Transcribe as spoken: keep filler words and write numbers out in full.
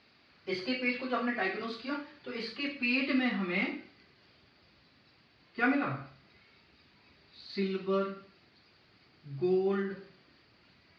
इसके पेट को जब हमने डायग्नोज किया तो इसके पेट में हमें क्या मिला, सिल्वर, गोल्ड,